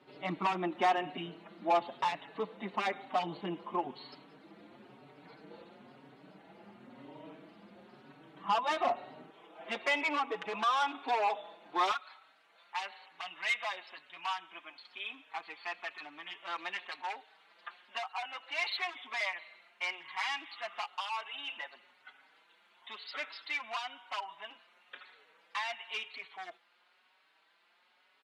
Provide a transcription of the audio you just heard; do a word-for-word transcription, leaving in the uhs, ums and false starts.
employment guarantee was at fifty-five thousand crores. However, depending on the demand for work, as MNREGA is a demand-driven scheme, as I said that in a minute, a minute ago, the allocations were enhanced at the R E level to sixty-one thousand eighty-four